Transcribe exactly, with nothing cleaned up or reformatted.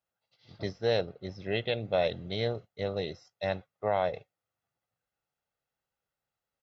Diesel is written by Neil Ellis and Cray.